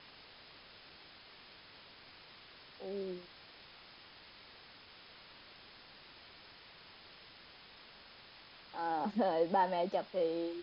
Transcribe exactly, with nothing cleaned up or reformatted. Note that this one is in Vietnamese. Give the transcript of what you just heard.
Ồ. Ờ, ba mẹ chụp thì